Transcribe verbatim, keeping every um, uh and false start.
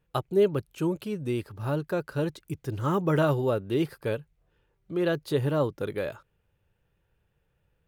अपने बच्चों की देखभाल का खर्च इतना बढ़ा हुआ देख कर मेरा चेहरा उतर गया।